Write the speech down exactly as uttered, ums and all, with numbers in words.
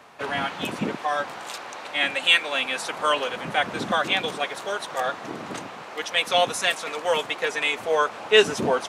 around, easy to park, and the handling is superlative. In fact, this car handles like a sports car, which makes all the sense in the world because an A four is a sports